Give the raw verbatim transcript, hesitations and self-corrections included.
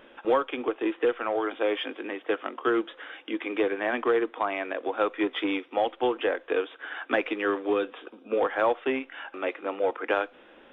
Working with these different organizations and these different groups, you can get an integrated plan that will help you achieve multiple objectives, making your woods more healthy, making them more productive,